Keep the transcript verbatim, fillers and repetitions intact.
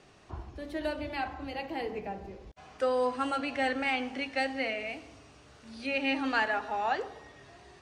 तो चलो अभी मैं आपको मेरा घर दिखाती हूँ। तो हम अभी घर में एंट्री कर रहे हैं। ये है हमारा हॉल।